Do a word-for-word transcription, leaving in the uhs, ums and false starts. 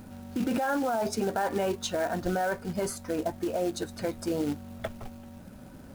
He began writing about nature and American history at the age of thirteen.